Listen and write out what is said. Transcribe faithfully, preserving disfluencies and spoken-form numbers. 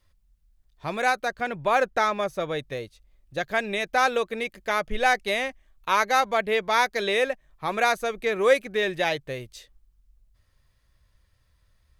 हमरा तखन बड़ तामस अबैत अछि जखन नेता लोकनिक काफिलाकेँ आगाँ बढ़ेबाक लेल हमरासभकेँ रोकि देल जाइत अछि।